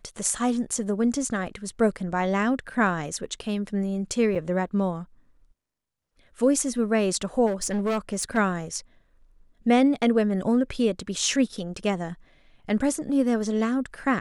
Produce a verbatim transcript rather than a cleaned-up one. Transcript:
the silence of the winter's night was broken by loud cries which came from the interior of the Red Moor. Voices were raised to hoarse and raucous cries. Men and women all appeared to be shrieking together, and presently there was a loud crack